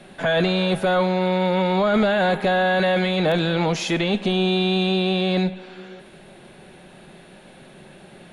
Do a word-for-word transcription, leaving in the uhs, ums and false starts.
حنيفا وما كان من المشركين